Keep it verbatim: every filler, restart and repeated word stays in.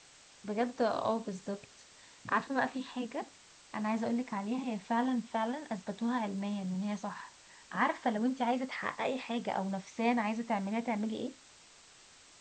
بجد اه بالظبط. عارفة بقى في حاجة انا عايزة اقولك عليها، هي فعلا فعلا اثبتوها علميا ان هي صح. عارفة لو انت عايزة تحققي حاجة او نفسيا عايزة تعمليها، تعملي ايه؟